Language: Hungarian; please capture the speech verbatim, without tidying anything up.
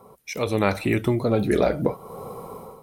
S azon át kijutunk a nagyvilágba.